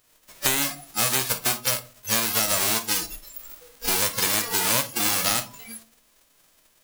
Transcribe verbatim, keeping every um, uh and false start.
tem a audiência pública realizada ontem, o requerimento do nosso mandato,